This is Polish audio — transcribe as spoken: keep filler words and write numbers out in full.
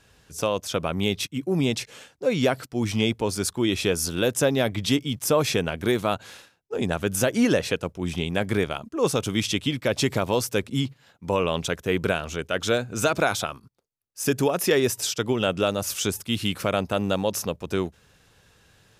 Co trzeba mieć i umieć, no i jak później pozyskuje się zlecenia, gdzie i co się nagrywa, no i nawet za ile się to później nagrywa. Plus oczywiście kilka ciekawostek i bolączek tej branży, także zapraszam. Sytuacja jest szczególna dla nas wszystkich i kwarantanna mocno po tył